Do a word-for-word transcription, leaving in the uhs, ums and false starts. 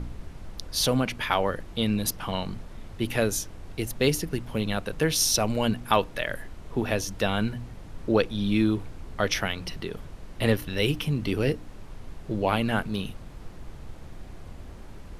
so much power in this poem because it's basically pointing out that there's someone out there who has done what you are trying to do. And if they can do it, why not me?